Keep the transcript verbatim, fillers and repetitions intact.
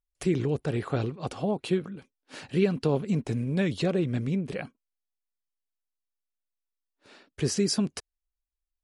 Tillåta dig själv att ha kul. Rent av inte nöja dig med mindre. Precis som